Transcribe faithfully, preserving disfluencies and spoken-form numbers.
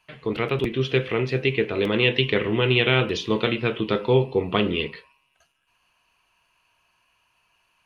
Kontratatu dituzte Frantziatik eta Alemaniatik Errumaniara deslokalizatutako konpainiek.